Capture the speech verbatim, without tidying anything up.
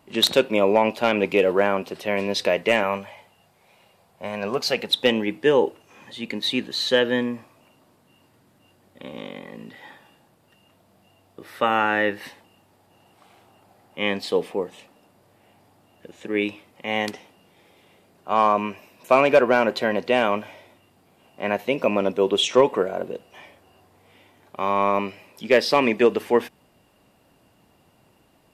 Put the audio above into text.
It just took me a long time to get around to tearing this guy down, and it looks like it's been rebuilt. As you can see, the seven and the five and so forth, the three, and um, finally got around to tearing it down, and I think I'm gonna build a stroker out of it. Um, you guys saw me build the four